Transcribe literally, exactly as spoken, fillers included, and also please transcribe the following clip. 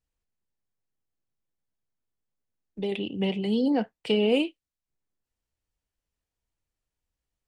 Ber- Berlim, ok.